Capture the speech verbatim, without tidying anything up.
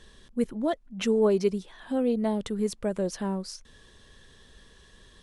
With what joy did he hurry now to his brother's house!